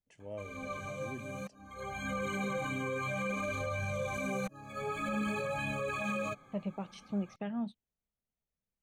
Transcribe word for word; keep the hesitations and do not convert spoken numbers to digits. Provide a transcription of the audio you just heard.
Tu vois, euh, de Halloween, limite. Ça fait partie de son expérience.